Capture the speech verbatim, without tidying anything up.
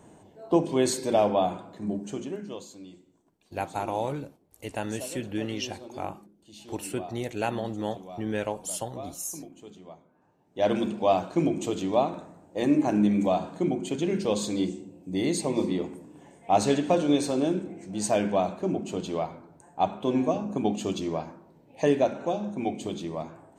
La parole est à Monsieur Denis Jacquat pour soutenir l'amendement numéro cent dix. 야르뭇과 그 목초지와 엔간님과 그 목초지를 주었으니 네 성읍이요. 아셀 지파 중에서는 미살과 그 목초지와 압돈과 그 목초지와 헬갓과 그 목초지와